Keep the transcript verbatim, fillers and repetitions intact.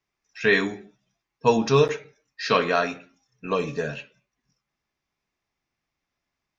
Rhyw, powdwr, sioeau, Loegr.